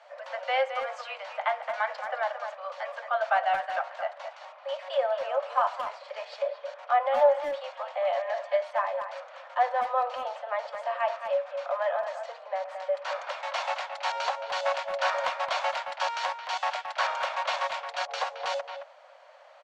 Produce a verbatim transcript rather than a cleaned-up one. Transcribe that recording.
was the fierce woman student to enter Manchester Medical School and to qualify there as a doctor. We feel a real part of this tradition. Our Nana was a pupil here and loved her science, as our mum came to Manchester High Tip and went on to study medicine.